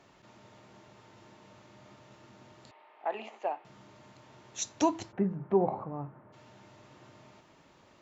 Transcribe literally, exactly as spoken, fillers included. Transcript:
Алиса, чтоб ты сдохла.